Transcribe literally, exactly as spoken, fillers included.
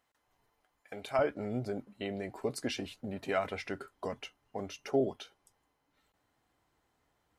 Enthalten sind neben den Kurzgeschichten die Theaterstücke "Gott und Tod.